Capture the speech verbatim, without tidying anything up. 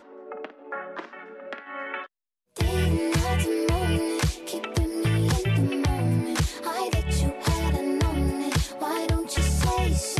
Keeping me in the moment. I bet you hadn't known it. Why don't you say so?